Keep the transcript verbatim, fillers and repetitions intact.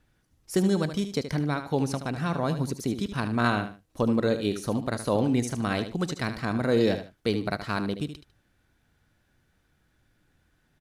ซึ่งเมื่อวันที่เจ็ดธันวาคมสองพันห้าร้อยหกสิบสี่ที่ผ่านมาพลเรือเอกสมประสงค์นินสมัยผู้บัญชาการทหารเรือเป็นประธานในพิธี